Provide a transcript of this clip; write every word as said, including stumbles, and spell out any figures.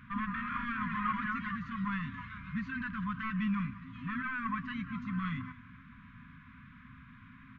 Lelo oyo botika biso boye. Biso nde tovota bino. Lelo oyo botia ikuti boye.